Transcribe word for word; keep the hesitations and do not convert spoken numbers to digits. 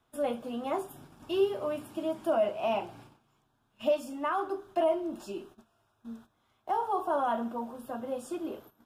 letrinhas. E o escritor é Reginaldo Prandi. Eu vou falar um pouco sobre este livro.